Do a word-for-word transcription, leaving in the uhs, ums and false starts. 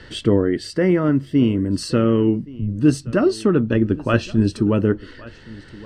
story stay on theme. And so this does sort of beg the question as to whether